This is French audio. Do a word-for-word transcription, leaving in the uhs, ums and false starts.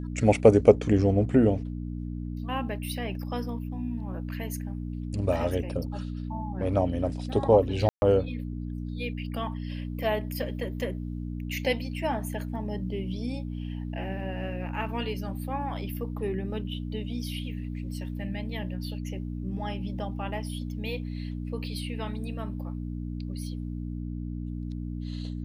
Tu manges pas des pâtes tous les jours non plus, hein. Ah bah tu sais, avec trois enfants, euh, presque, hein. Bah Presque arrête. avec euh. trois enfants. euh, Mais non, mais n'importe quoi. Non, Les faut gens. euh, skier, faut skier. Puis quand t'as- t'as- t'as- t'as- tu t'habitues à un certain mode de vie, euh, avant les enfants, il faut que le mode de vie suive d'une certaine manière. Bien sûr que c'est moins évident par la suite, mais il faut qu'il suive un minimum, quoi, aussi.